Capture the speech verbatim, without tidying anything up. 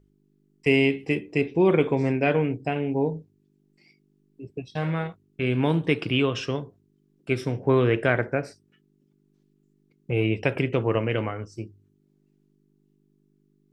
Te, te, te puedo recomendar un tango que se llama eh, Monte Criollo, que es un juego de cartas, eh, y está escrito por Homero Mansi.